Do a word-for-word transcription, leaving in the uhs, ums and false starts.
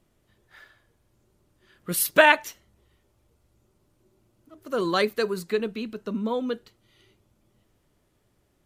Respect! Not for the life that was gonna be, but the moment